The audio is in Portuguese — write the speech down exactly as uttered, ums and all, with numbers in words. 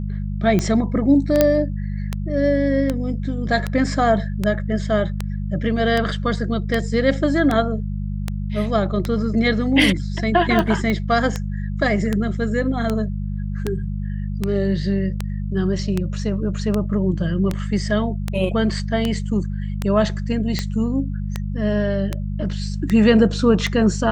Pá, isso é uma pergunta eh, muito. Dá que pensar, dá que pensar. A primeira resposta que me apetece dizer é fazer nada. Vamos lá, com todo o dinheiro do mundo, sem tempo e sem espaço, pá, isso é de não fazer nada. Mas, eh, não, mas sim, eu percebo, eu percebo a pergunta. É uma profissão É, quando se tem isso tudo. Eu acho que tendo isso tudo, eh, a pes- vivendo a pessoa descansada.